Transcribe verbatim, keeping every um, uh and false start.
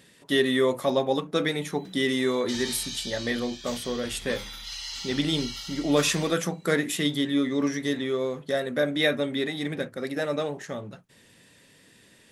geriyor. Kalabalık da beni çok geriyor ilerisi için. Yani mezun olduktan sonra işte ne bileyim ulaşımı da çok garip şey geliyor, yorucu geliyor. Yani ben bir yerden bir yere yirmi dakikada giden adamım şu anda.